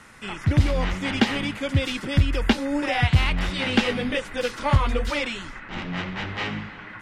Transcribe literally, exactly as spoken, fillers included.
New York City gritty committee, pity the fool that act shitty in the midst of the calm, the witty.